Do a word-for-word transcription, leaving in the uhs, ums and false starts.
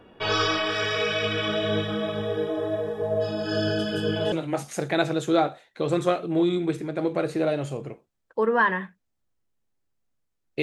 Zonas más cercanas a la ciudad, que usan zo- muy vestimenta muy parecida a la de nosotros. Urbana.